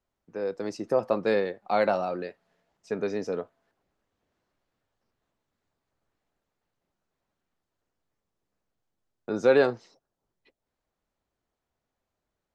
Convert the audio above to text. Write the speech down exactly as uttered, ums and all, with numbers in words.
Te, te me hiciste bastante agradable, siento sincero. ¿En serio?